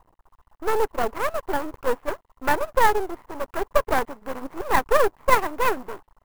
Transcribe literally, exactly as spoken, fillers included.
మన ప్రధాన క్లయింట్ కోసం మనం ప్రారంభిస్తున్న కొత్త ప్రాజెక్ట్ గురించి నాకు ఉత్సాహంగా ఉంది.